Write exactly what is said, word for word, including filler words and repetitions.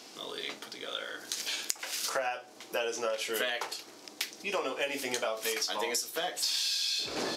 the league put together. Crap. That is not true. Fact. You don't know anything about baseball. I think it's a fact.